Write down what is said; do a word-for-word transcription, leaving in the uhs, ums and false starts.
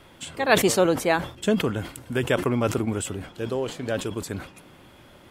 Care ar fi soluția? Centurile, vechea problema Târgu Mureșului, de douăzeci și cinci de ani cel puțin.